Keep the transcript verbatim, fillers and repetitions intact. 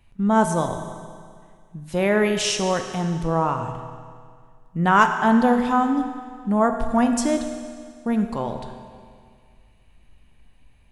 Muzzle, very short and broad, not underhung nor pointed, wrinkled.